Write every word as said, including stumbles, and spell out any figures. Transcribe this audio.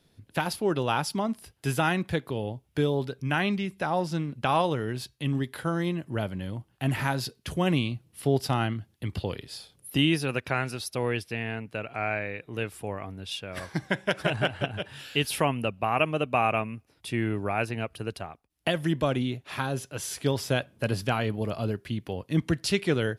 Fast forward to last month, Design Pickle billed ninety thousand dollars in recurring revenue and has twenty full-time employees. These are the kinds of stories, Dan, that I live for on this show. It's from the bottom of the bottom to rising up to the top. Everybody has a skill set that is valuable to other people. In particular,